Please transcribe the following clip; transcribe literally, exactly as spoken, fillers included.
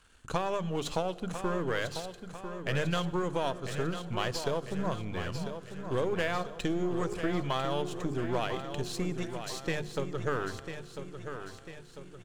The column was halted for arrest, and a number of officers, myself among them, rode out two or three miles to the right to see the extent of the herd.